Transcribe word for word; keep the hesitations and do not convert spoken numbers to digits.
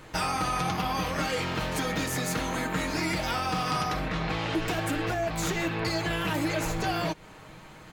Alright, so this is who we really are. We got some bad shit in our history.